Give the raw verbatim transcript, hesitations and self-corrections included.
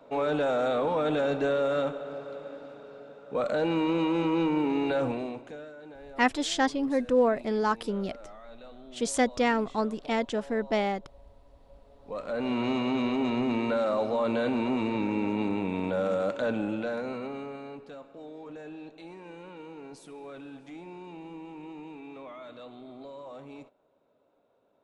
ولا ولدا وأنه كان. After shutting her door and locking it, she sat down on the edge of her bed. وأنا ظننا أن لن تقول الإنس والجن على الله